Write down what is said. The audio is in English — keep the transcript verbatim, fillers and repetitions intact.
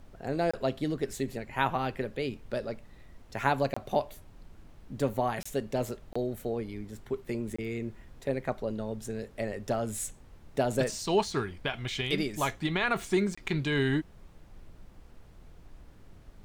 I don't know, like, you look at Super, like, how hard could it be? But, like, to have, like, a pot device that does it all for you. You just put things in, turn a couple of knobs, and it, and it does, does it. It's sorcery, that machine. It is. Like, the amount of things it can do.